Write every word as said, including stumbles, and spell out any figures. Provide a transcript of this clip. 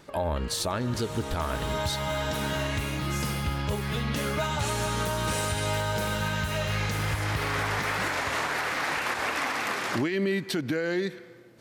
on Signs of the Times. Open your eyes. We meet today